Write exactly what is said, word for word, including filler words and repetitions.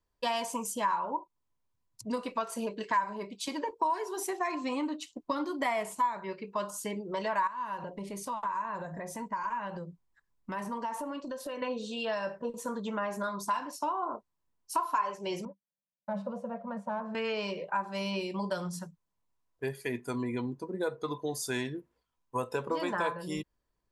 é essencial, no que pode ser replicável, repetido, e depois você vai vendo, tipo, quando der, sabe? O que pode ser melhorado, aperfeiçoado, acrescentado. Mas não gasta muito da sua energia pensando demais, não, sabe? Só, só faz mesmo. Acho que você vai começar a ver, a ver mudança. Perfeito, amiga. Muito obrigado pelo conselho. Vou até De aproveitar nada, aqui